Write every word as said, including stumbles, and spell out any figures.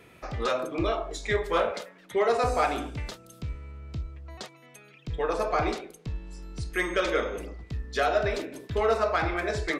रख दूंगा। उसके ऊपर थोड़ा सा पानी थोड़ा सा पानी स्प्रिंकल कर दूंगा, ज्यादा नहीं, थोड़ा सा पानी मैंने स्प्रिंकल